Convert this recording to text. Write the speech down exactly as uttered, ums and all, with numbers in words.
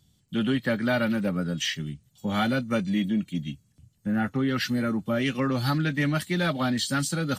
د دوی تګلاره نه ده بدل شوی خو حالت بدلیدونکي دي. د ناتو یو شمېر اروپایي غړو هم له دې مخکې له افغانستان سره د